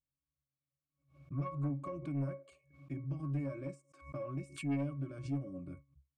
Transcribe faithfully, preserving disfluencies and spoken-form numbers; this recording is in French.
Margot-Cantenac est bordée à l'est par l'estuaire de la Gironde.